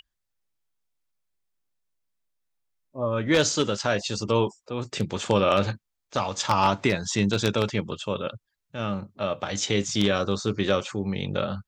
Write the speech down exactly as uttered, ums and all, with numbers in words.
呃，粤式的菜其实都都挺不错的，而且早茶、点心这些都挺不错的，像呃白切鸡啊，都是比较出名的。